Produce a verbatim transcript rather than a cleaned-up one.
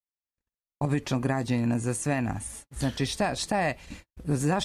običnog građanina, za sve nas. Znači šta, šta je, zašto